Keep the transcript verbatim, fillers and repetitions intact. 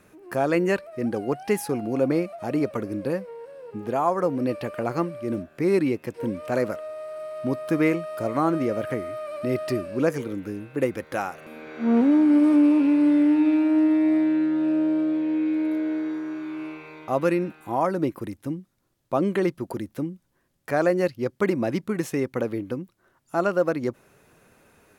கலைஞர் என்ற ஒற்றை சொல் மூலமே அறியப்படுகின்ற திராவிட முன்னேற்ற கழகம் எனும் பேரியக்கத்தின் தலைவர் முத்துவேல் கருணாநிதி அவர்கள் நேற்று உலகிலிருந்து விடைபெற்றார். அவரின் ஆளுமை குறித்தும் பங்களிப்பு குறித்தும் கலைஞர் எப்படி மதிப்பீடு செய்யப்பட வேண்டும் அல்லது அவர் எப்